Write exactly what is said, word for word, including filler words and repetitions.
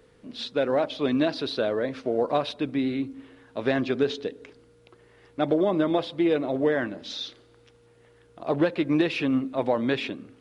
that are absolutely necessary for us to be evangelistic. Number one, there must be an awareness, a recognition of our mission.